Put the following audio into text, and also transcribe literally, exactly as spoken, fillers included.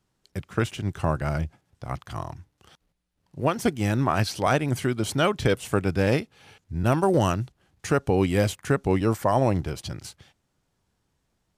at christian car guy dot com. Once again, my sliding through the snow tips for today. Number one, triple, yes, triple your following distance.